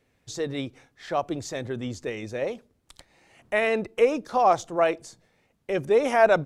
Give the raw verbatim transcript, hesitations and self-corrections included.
City shopping center these days, eh? And ACOST writes, if they had a